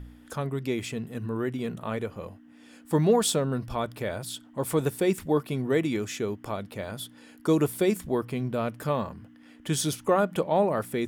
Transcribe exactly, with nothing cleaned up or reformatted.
congregation in Meridian, Idaho. For more sermon podcasts or for the Faith Working Radio Show podcast, go to faith working dot com. To subscribe to all our Faith